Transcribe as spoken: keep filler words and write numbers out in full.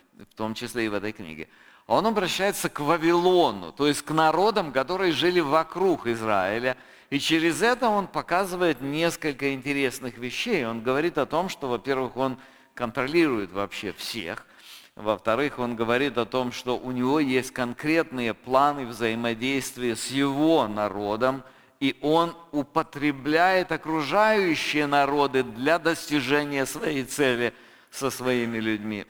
в том числе и в этой книге. Он обращается к Вавилону, то есть к народам, которые жили вокруг Израиля. И через это он показывает несколько интересных вещей. Он говорит о том, что, во-первых, он контролирует вообще всех. Во-вторых, он говорит о том, что у него есть конкретные планы взаимодействия с его народом, и он употребляет окружающие народы для достижения своей цели со своими людьми.